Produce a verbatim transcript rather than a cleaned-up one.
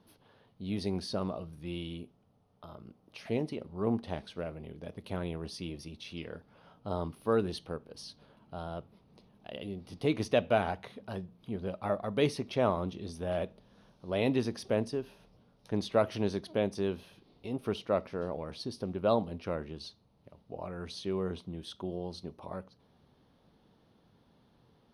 using some of the um, transient room tax revenue that the county receives each year um, for this purpose. Uh, to take a step back, uh, you know, the, our, our basic challenge is that land is expensive, construction is expensive, infrastructure or system development charges, you know, water, sewers, new schools, new parks,